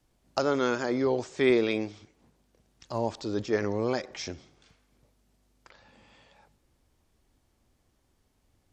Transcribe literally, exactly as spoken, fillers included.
I don't know how you're feeling after the general election.